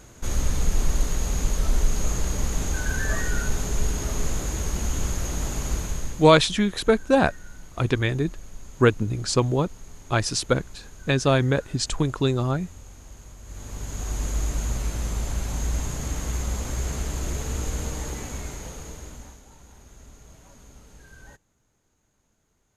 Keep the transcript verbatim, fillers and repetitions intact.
Why should you expect that? I demanded, reddening somewhat, I suspect, as I met his twinkling eye.